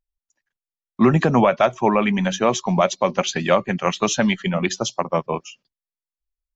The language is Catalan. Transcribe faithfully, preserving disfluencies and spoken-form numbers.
L'única novetat fou l'eliminació dels combats pel tercer lloc entre els dos semifinalistes perdedors.